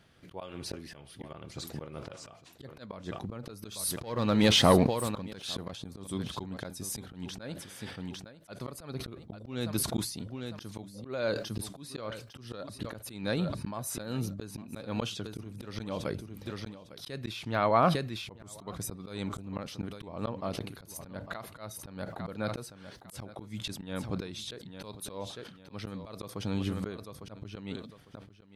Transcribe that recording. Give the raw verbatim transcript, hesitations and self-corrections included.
wirtualnym serwisem obsługiwanym przez Kubernetesa. Jak najbardziej. Kubernetes dość sporo namieszał sporo w kontekście właśnie wzrostu komunikacji synchronicznej, synchronicznej. Ale to wracamy do takiej ogólnej dyskusji. Czy w ogóle, czy dyskusja o architekturze aplikacyjnej ma sens bez znajomości architektury wdrożeniowej? Kiedyś miała, kiedyś po prostu, bo kwestia dodajemy maszynę wirtualną, ale takie systemy jak Kafka, systemy jak Kubernetes całkowicie zmieniają podejście i to, co to możemy bardzo łatwo osiągnąć na poziomie